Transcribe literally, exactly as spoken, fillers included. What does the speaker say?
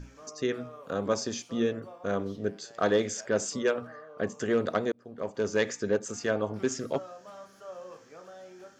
System, äh, was sie spielen, ähm, mit Alex Garcia als Dreh- und Angelpunkt auf der sechs, der letztes Jahr noch ein bisschen off